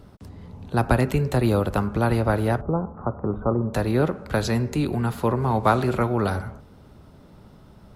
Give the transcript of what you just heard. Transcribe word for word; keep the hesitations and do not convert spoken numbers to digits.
La paret interior d'amplària variable fa que el sòl interior presenti una forma oval irregular.